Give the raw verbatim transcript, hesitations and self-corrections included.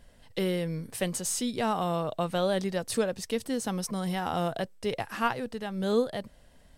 øh, fantasier, og, og hvad er litteratur, der beskæftiger sig med sådan noget her, og at det har jo det der med, at